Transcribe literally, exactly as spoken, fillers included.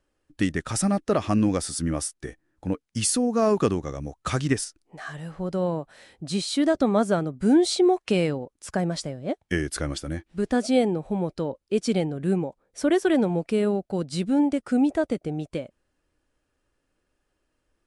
っていて、重なったら反応が進みますって、この位相が合うかどうかがもう鍵です。なるほど。実習だとまずあの分子模型を使いましたよね。ええ、使いましたね。ブタジエンのホモとエチレンのルモ、それぞれの模型をこう自分で組み立ててみて、